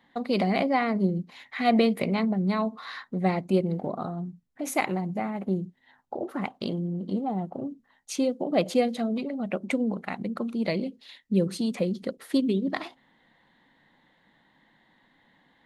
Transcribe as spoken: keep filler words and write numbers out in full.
Trong khi đáng lẽ ra thì hai bên phải ngang bằng nhau, và tiền của khách sạn làm ra thì cũng phải, ý là cũng chia cũng phải chia cho những cái hoạt động chung của cả bên công ty đấy ấy. Nhiều khi thấy kiểu phi lý vậy.